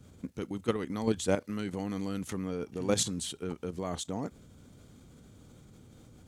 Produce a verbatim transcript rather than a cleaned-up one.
but we've got to acknowledge that and move on and learn from the, the lessons of, of last night.